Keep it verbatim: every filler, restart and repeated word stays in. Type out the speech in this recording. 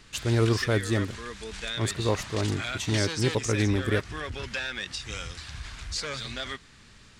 что они разрушают землю. Он сказал, что они причиняют непоправимый вред.